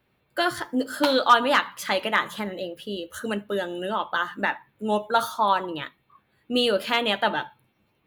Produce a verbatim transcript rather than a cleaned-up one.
ก็คือออยไม่อยากใช้กระดาษแค่นั้นเองพี่คือมันเปลืองนึกออกปะแบบงบละครอย่างเงี้ยมีอยู่แค่เนี้ยแต่แบบ